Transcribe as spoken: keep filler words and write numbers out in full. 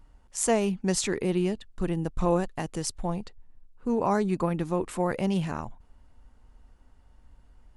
"Say, Mister Idiot," put in the poet at this point, "who are you going to vote for anyhow?"